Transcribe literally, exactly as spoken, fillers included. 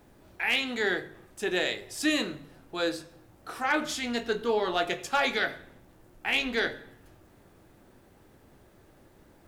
anger today. Sin was crouching at the door like a tiger. Anger.